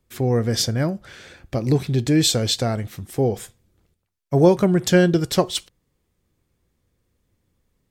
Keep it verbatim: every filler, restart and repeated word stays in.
four of S N L, but looking to do so starting from fourth. A welcome return to the top spot